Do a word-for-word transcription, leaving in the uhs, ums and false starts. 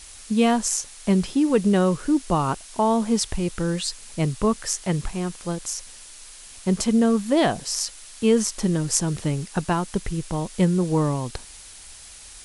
Yes, and he would know who bought all his papers and books and pamphlets. And to know this is to know something about the people in the world.